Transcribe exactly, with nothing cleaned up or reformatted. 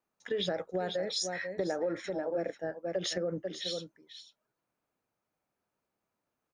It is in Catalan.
tres arcuades de la golfa oberta del segon pis.